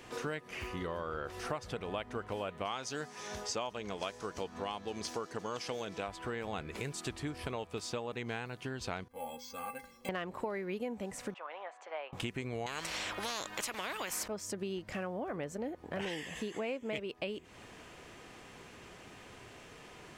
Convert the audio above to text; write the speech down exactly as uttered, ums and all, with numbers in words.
Your trusted electrical advisor, solving electrical problems for commercial, industrial, and institutional facility managers. I'm Paul Sadek. And I'm Corey Regan. Thanks for joining us today. Keeping warm? Well, tomorrow is supposed to be kind of warm, isn't it? I mean, heat wave, maybe eight.